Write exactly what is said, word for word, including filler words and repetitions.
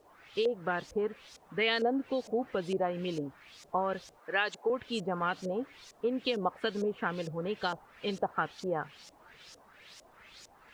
ایک بار پھر دیانند کو خوب پذیرائی ملی اور راجکوٹ کی جماعت نے ان کے مقصد میں شامل ہونے کا انتخاب کیا۔